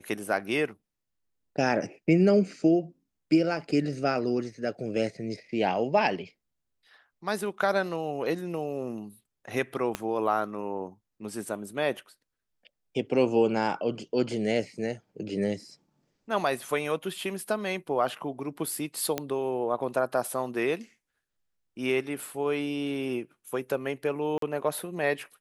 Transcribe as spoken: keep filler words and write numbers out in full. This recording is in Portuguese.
aquele zagueiro? Cara, se não for pelaqueles valores da conversa inicial, vale. Mas o cara não, ele não reprovou lá no, nos exames médicos? Reprovou na Od- Odinese, né? Odinese. Não, mas foi em outros times também, pô. Acho que o Grupo City sondou a contratação dele e ele foi foi também pelo negócio médico.